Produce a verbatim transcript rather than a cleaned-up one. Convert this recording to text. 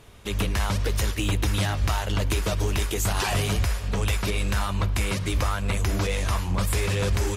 लेकिन नाम पे चलती है दुनिया, पार लगेगा भोले के सहारे। भोले के नाम के दीवाने हुए हम फिर भूत